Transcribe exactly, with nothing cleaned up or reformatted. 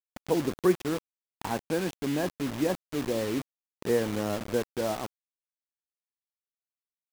I told the preacher, I finished the message yesterday, and uh, that uh,